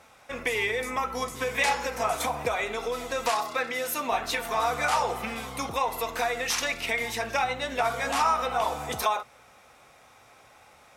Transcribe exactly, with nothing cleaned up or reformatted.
B immer gut bewertet hat. Top, deine Runde warf bei mir so manche Frage auf. Hm, du brauchst doch keinen Strick, häng ich an deinen langen Haaren auf. Ich trag